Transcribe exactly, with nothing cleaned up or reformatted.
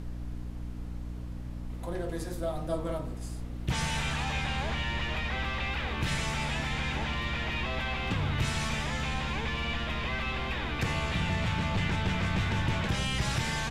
これがベセスダアンダーグラウンドです。